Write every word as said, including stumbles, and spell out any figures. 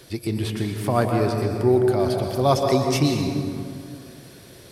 Industry, five years in broadcasting. For the last eighteen,